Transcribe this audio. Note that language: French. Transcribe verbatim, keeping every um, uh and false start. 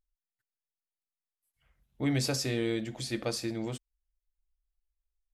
Oui, mais ça, c'est du coup, c'est pas assez nouveau.